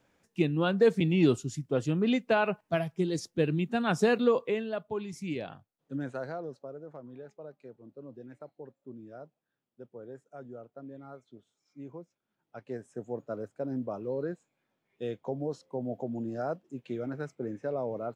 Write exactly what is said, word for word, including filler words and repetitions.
que no han definido su situación militar para que les permitan hacerlo en la policía. El mensaje a los padres de familia es para que de pronto nos den esa oportunidad de poder ayudar también a sus hijos a que se fortalezcan en valores eh, como, como comunidad y que vivan esa experiencia laboral.